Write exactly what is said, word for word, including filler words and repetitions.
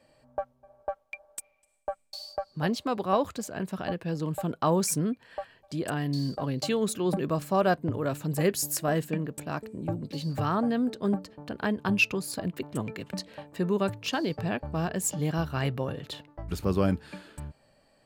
Manchmal braucht es einfach eine Person von außen, die einen orientierungslosen, überforderten oder von Selbstzweifeln geplagten Jugendlichen wahrnimmt und dann einen Anstoß zur Entwicklung gibt. Für Burak Çanıperk war es Lehrer Reibold. Das war so ein